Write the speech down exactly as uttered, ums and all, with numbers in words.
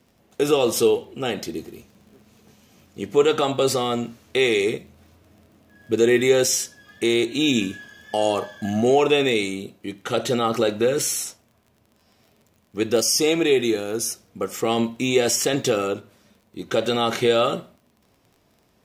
is also ninety degree. You put a compass on A with the radius A E or more than A E, you cut an arc like this with the same radius, but from E as center, you cut an arc here